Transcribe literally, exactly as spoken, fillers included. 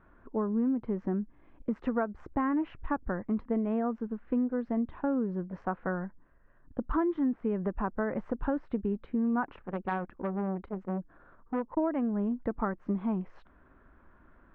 or rheumatism is to rub Spanish pepper into the nails of the fingers and toes of the sufferer. The pungency of the pepper is supposed to be too much for the gout or rheumatism, who accordingly departs in haste.